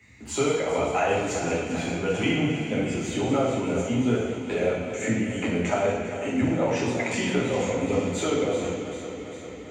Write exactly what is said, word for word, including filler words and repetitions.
Bezirk, aber eigentlich ein bisschen übertrieben, nämlich ist Jonas, Jonas Giese, der für die I G Metall im Jugendausschuss aktiv ist, auch von unserem Bezirk. Also